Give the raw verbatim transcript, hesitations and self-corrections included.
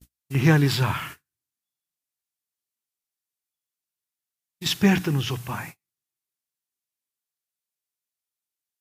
e realizar. Desperta-nos, ó Pai.